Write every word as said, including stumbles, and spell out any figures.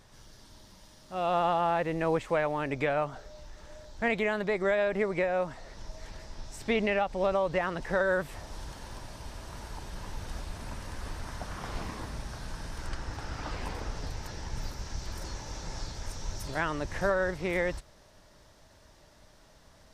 Uh, I didn't know which way I wanted to go. Trying to get on the big road, here we go. Speeding it up a little down the curve. Around the curve here.